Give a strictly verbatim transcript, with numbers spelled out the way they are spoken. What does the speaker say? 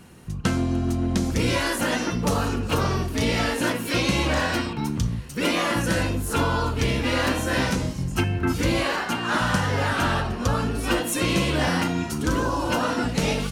Wir sind bunt und wir sind viele. Wir sind so, wie wir sind. Wir alle haben unsere Ziele. Du und ich.